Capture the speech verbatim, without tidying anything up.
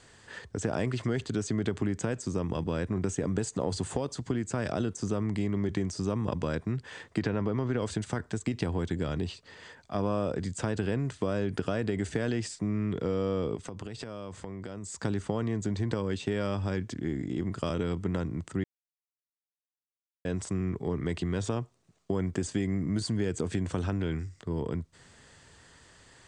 dass er eigentlich möchte, dass sie mit der Polizei zusammenarbeiten und dass sie am besten auch sofort zur Polizei alle zusammengehen und mit denen zusammenarbeiten, geht dann aber immer wieder auf den Fakt, das geht ja heute gar nicht. Aber die Zeit rennt, weil drei der gefährlichsten äh, Verbrecher von ganz Kalifornien sind hinter euch her, halt äh, eben gerade benannten Three Manson und Mackie Messer. Und deswegen müssen wir jetzt auf jeden Fall handeln. So, und